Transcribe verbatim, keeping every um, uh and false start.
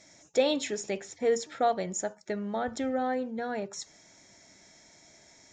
Dangerously exposed province of the Madurai Nayaks.